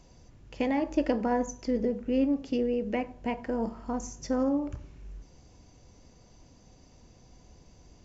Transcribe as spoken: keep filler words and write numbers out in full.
Can I take a bus to the Green Kiwi Backpacker Hostel?